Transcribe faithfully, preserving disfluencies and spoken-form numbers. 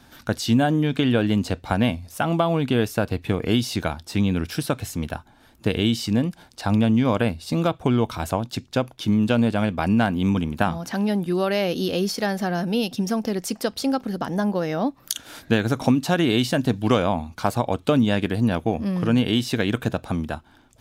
그러니까 지난 육 일 열린 재판에 쌍방울 계열사 대표 A씨가 증인으로 출석했습니다. 근데 A씨는 작년 유월에 싱가포르로 가서 직접 김 전 회장을 만난 인물입니다. 어, 작년 유월에 이 A씨라는 사람이 김성태를 직접 싱가포르에서 만난 거예요? 네, 그래서 검찰이 A씨한테 물어요. 가서 어떤 이야기를 했냐고. 음. 그러니 A씨가 이렇게 답합니다.